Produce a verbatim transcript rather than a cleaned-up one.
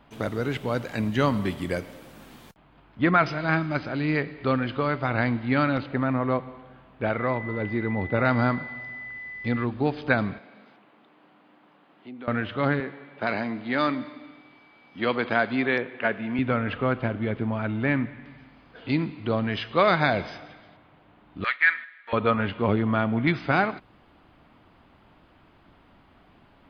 پرورش باید انجام بگیرد. یه مسئله هم مسئله دانشگاه فرهنگیان است که من حالا در راه به وزیر محترم هم این رو گفتم. این دانشگاه فرهنگیان یا به تعبیر قدیمی دانشگاه تربیت معلم این دانشگاه هست، لکن با دانشگاه‌های معمولی فرق